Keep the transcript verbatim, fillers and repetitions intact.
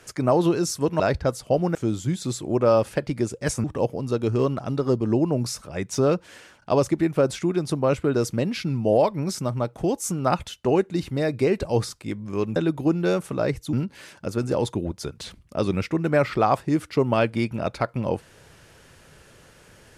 es genauso ist, wird noch Leichtheitshormone für süßes oder fettiges Essen, sucht auch unser Gehirn andere Belohnungsreize. Aber es gibt jedenfalls Studien zum Beispiel, dass Menschen morgens nach einer kurzen Nacht deutlich mehr Geld ausgeben würden. Alle Gründe vielleicht suchen, als wenn sie ausgeruht sind. Also eine Stunde mehr Schlaf hilft schon mal gegen Attacken auf